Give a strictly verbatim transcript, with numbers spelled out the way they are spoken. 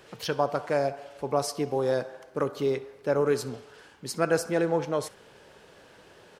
a třeba také v oblasti boje proti terorismu. My jsme dnes měli možnost